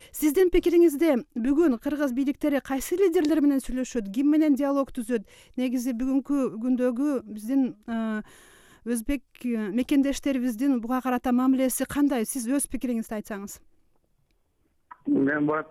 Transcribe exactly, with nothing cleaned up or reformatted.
Сиздин пикириңизде бүгүн кыргыз бийликтери кайсы лидерлер менен сүйлөшөт, ким менен диалог түзөт? Негизи бүгүнкү күндөгү биздин өзбек мекендештерибиздин буга карата мамилеси кандай? Сиз өз пикириңизди айтсаңыз. Мен